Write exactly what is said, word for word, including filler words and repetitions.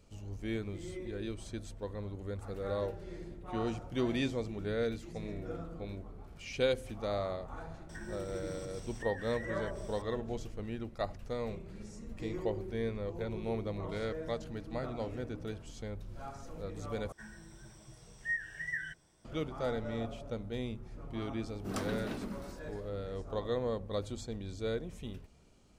Os governos, e aí eu cito os programas do governo federal, que hoje priorizam as mulheres como, como chefe da, é, do programa, por exemplo, o programa Bolsa Família, o cartão, quem coordena é no nome da mulher, praticamente mais de noventa e três por cento dos benefícios. Prioritariamente também prioriza as mulheres, o, é, o programa Brasil Sem Miséria, enfim.